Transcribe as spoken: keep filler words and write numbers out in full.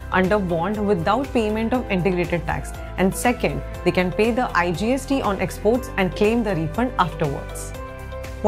under bond without payment of integrated tax. And second, they can pay the I G S T on exports and claim the refund afterwards.